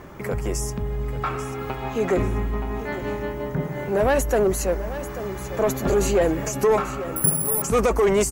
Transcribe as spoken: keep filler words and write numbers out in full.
И как есть. Игорь, давай останемся просто друзьями. Что? Что такое не